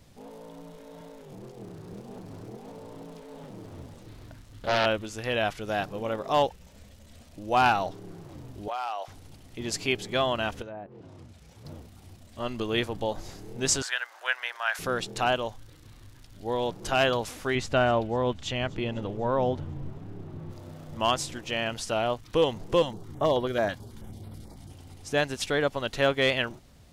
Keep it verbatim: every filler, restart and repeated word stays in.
Uh, it was the hit after that, but whatever. Oh! Wow. Wow. He just keeps going after that. Unbelievable. This is going to win me my first title. World title, freestyle world champion of the world. Monster Jam style. Boom, boom. Oh, look at that. Stands it straight up on the tailgate and